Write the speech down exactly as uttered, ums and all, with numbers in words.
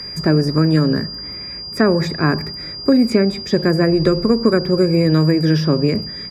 zostały zwolnione. Całość akt policjanci przekazali do prokuratury rejonowej w Rzeszowie.